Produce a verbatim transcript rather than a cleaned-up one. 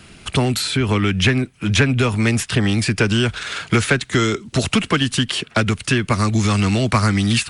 sur le gen- gender mainstreaming, c'est-à-dire le fait que pour toute politique adoptée par un gouvernement ou par un ministre,